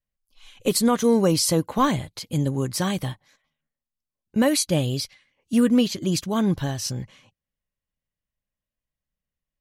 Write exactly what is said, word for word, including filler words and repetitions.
It's not always so quiet in the woods either. Most days you would meet at least one person,